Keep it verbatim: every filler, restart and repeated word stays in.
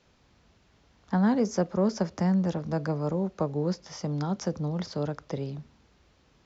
анализ запросов тендеров договоров по госту семнадцать ноль сорок три